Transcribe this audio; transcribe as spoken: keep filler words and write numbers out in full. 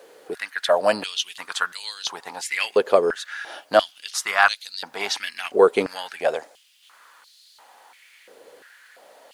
We think it's our windows, we think it's our doors, we think it's the outlet covers. No, it's the attic and the basement not working well together.